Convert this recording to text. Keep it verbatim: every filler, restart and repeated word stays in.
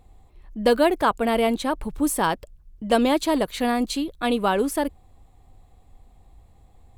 दगड कापणाऱ्यांच्या फुफ्फुसात दम्याच्या लक्षणांची आणि वाळूसारख्या